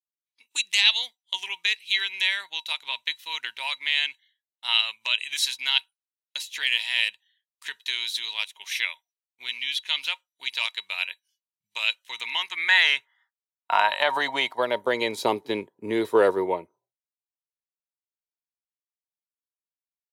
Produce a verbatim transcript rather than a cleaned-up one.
We dabble a little bit here and there. We'll talk about Bigfoot or Dogman, uh, but this is not a straight-ahead cryptozoological show. When news comes up, we talk about it. But for the month of May, uh, every week we're going to bring in something new for everyone.